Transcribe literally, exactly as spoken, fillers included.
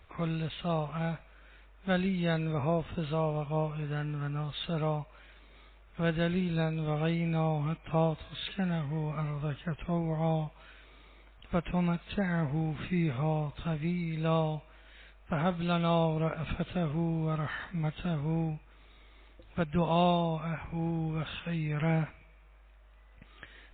کل ساعه ولیا و حافظا و قائدا و ناصرا و دلیلا و غینا حتی تسکنه ارضک طوعا و تمتعه فیها طویلا و هب لنا رأفته و رحمته و دعاءه و خیره